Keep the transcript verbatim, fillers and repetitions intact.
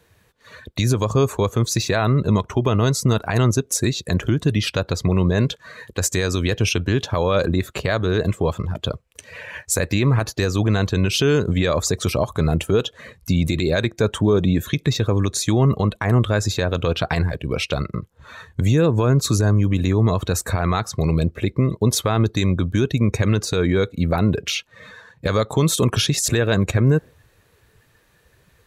Diese Woche vor fünfzig Jahren, im Oktober neunzehnhunderteinundsiebzig, enthüllte die Stadt das Monument, das der sowjetische Bildhauer Lew Kerbel entworfen hatte. Seitdem hat der sogenannte Nischel, wie er auf Sächsisch auch genannt wird, die D D R-Diktatur, die friedliche Revolution und einunddreißig Jahre deutsche Einheit überstanden. Wir wollen zu seinem Jubiläum auf das Karl-Marx-Monument blicken, und zwar mit dem gebürtigen Chemnitzer Jörg Ivanditsch. Er war Kunst- und Geschichtslehrer in Chemnitz.